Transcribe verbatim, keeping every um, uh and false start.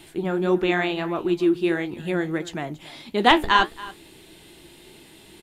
you know, no bearing on what we do here in here in Richmond. You know, that's up.